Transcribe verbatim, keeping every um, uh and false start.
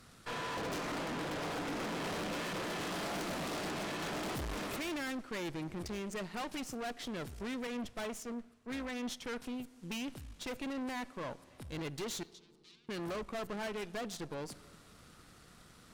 Canine Craving contains a healthy selection of free-range bison, free-range turkey, beef, chicken, and mackerel. In addition to low-carbohydrate vegetables,